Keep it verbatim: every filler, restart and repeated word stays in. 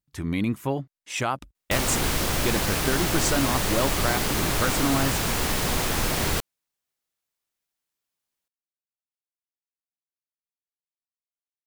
to meaningful? Shop Etsy. Get up to thirty percent off well-crafted and personalized